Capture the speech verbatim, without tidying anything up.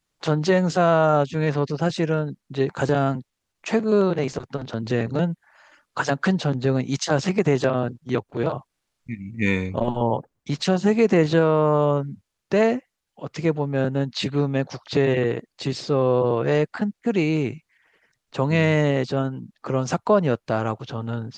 전쟁사 중에서도 사실은 이제 가장 최근에 있었던 전쟁은 가장 큰 전쟁은 이 차 세계대전이었고요. 예, 어, 이 차 세계대전 때 어떻게 보면은 지금의 국제 질서의 큰 틀이 예, 정해진 그런 사건이었다라고 저는